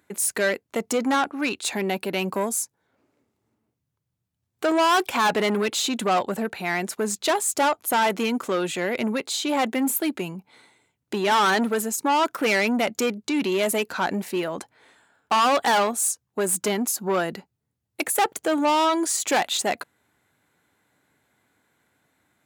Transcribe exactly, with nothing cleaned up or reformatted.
skirt that did not reach her naked ankles. The log cabin in which she dwelt with her parents was just outside the enclosure in which she had been sleeping. Beyond was a small clearing that did duty as a cotton field. All else was dense wood, except the long stretch that